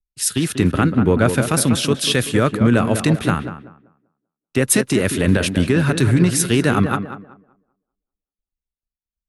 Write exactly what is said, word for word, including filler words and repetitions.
Es rief den Brandenburger Verfassungsschutzchef Jörg Müller auf den Plan. Der Z D F-Länderspiegel hatte Hönigs Rede am